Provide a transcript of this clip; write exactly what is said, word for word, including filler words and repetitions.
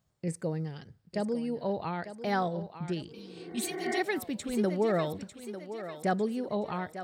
is going on. W O R L D. You see the difference between the world, W O R